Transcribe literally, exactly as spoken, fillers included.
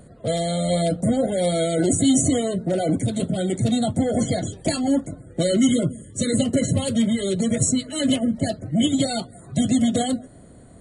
Euh, pour euh, le C I C E, voilà, le crédit, le crédit d'impôt recherche, quarante euh, millions. Ça ne les empêche pas de, de verser un virgule quatre milliard de dividendes